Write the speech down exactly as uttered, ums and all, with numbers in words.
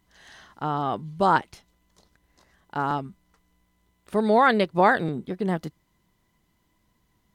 Uh, but um, for more on Nick Barton, you're going to have to